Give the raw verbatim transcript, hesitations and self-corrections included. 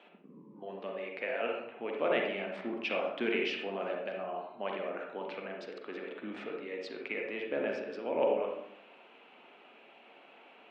mondanék el, hogy van egy ilyen furcsa törésvonal ebben a magyar kontra nemzetközi vagy külföldi jegyző kérdésben, ez, ez valahol